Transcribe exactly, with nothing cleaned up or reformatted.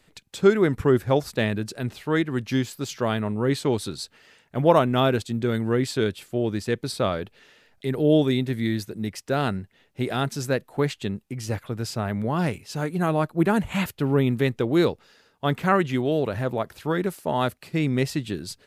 two, to improve health standards, and three, to reduce the strain on resources. And what I noticed in doing research for this episode, in all the interviews that Nick's done, he answers that question exactly the same way. So, you know, like, we don't have to reinvent the wheel. I encourage you all to have like three to five key messages